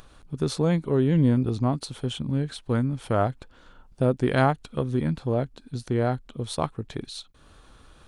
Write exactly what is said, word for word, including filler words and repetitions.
But this link or union does not sufficiently explain the fact that the act of the intellect is the act of Socrates.